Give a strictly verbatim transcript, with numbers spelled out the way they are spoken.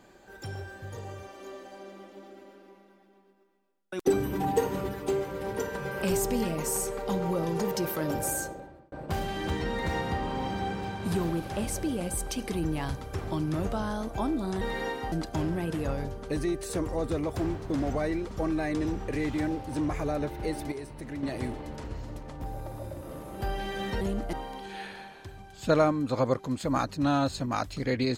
S B S, a world of difference. You're with S B S Tigrinya on mobile, online and on radio. إذا تسمعوا لكم بموبايل أونلاين راديو زم حلالف إس بي إس تقرينيا إيو. سلام زغبركم سمعتنا سمعتي راديو